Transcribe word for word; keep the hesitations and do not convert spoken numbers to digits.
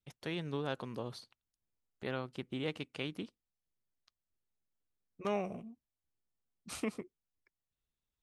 Estoy en duda con dos, pero que diría que Katie. No.